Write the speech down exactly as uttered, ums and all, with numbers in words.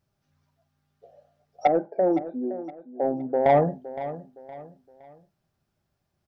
I told you, homeboy.